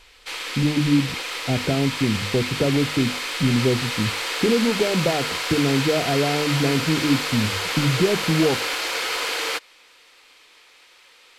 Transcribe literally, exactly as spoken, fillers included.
Unit Accounting for Chicago State University. Tinubu come back to Nigeria around nineteen eighty. He get work